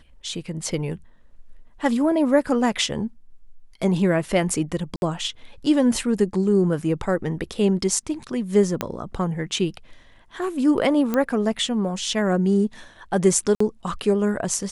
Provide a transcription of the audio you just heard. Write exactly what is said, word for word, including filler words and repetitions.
she continued. "Have you any recollection?" And here I fancied that a blush, even through the gloom of the apartment, became distinctly visible upon her cheek. "Have you any recollection, mon cher ami, of this little ocular assistant